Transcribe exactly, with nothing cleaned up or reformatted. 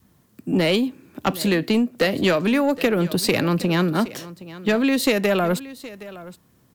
Nej, absolut Nej. inte. Jag vill ju åka runt och se någonting annat. Jag vill ju se delar av